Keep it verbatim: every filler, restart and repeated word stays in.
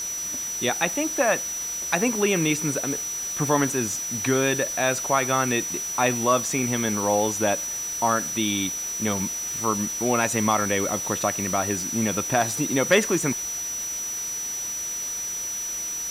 Yeah, I think that I think Liam Neeson's I mean, performance is good as Qui-Gon. It, I love seeing him in roles that aren't the, you know, for when I say modern day, of course, talking about his, you know, the past, you know, basically since